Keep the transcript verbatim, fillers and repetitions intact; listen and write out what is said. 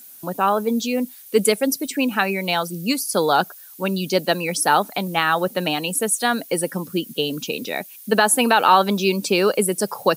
With Olive and June, the difference between how your nails used to look when you did them yourself and now with the Mani system is a complete game changer. The best thing about Olive and June too is it's a quick